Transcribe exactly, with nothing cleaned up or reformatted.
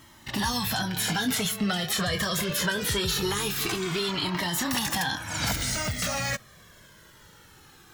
Lauf am zwanzigsten Mai zweitausendzwanzig live in Wien im Gasometer.